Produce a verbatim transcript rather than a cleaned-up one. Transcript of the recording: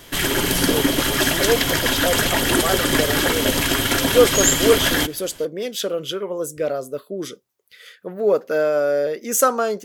Все, что больше или все, что меньше, ранжировалось гораздо хуже. Вот. И самое